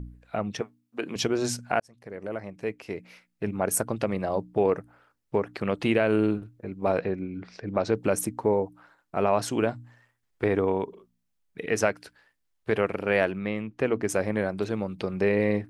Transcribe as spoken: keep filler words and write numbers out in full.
a muchas, muchas veces hacen creerle a la gente de que el mar está contaminado por porque uno tira el, el, va- el- el vaso de plástico a la basura, pero exacto, pero realmente lo que está generando ese montón de,